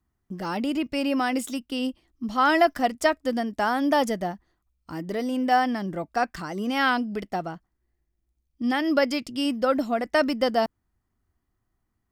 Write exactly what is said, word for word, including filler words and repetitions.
ಗಾಡಿ ರಿಪೇರಿ ಮಾಡಸ್ಲಿಕ್ಕಿ ಭಾಳ ಖರ್ಚಾಗ್ತದಂತ ಅಂದಾಜದ, ಅದ್ರಲಿಂದ ನನ್ ರೊಕ್ಕಾ ಖಾಲಿನೇ ಆಗ್ಬಿಡ್ತಾವ. ನನ್ ಬಜೆಟ್ಟಿಗಿ ದೊಡ್ಡ್ ಹೊಡತಾ ಬಿದ್ದದ.